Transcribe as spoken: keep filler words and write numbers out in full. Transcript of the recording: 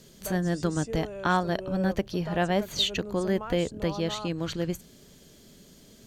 це не думати. Але вона такий гравець, що коли ти даєш їй можливість